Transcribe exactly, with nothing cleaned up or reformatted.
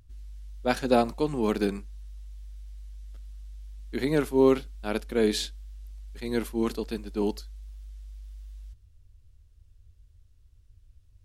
weggedaan kon worden. U ging ervoor naar het kruis. U ging ervoor tot in de dood.